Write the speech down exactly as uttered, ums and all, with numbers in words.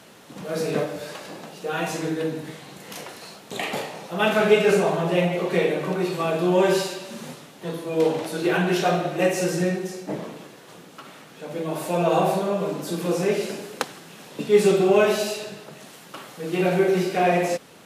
Ich weiß nicht, ob ich der Einzige bin. Am Anfang geht es noch, man denkt, okay, dann gucke ich mal durch, wo so die angestammten Plätze sind. Ich habe hier noch volle Hoffnung und Zuversicht. Ich gehe so durch mit jeder Möglichkeit,